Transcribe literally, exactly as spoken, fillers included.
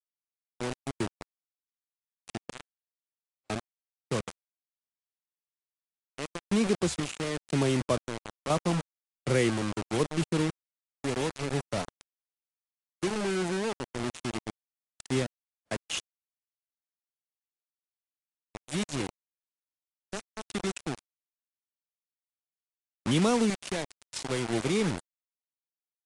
Книга посвящается моим фотографам Реймонду Готбихеру и Роджеру Ка. Думаю, вы оба получили все отчеты. Видео. Немалую часть своего времени